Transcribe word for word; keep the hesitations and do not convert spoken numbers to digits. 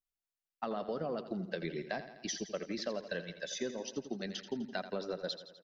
Elabora la comptabilitat i supervisa la tramitació dels documents comptables de despesa.